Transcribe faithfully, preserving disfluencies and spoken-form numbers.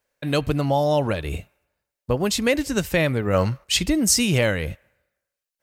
hadn't opened them all already. But when she made it to the family room, she didn't see Harry.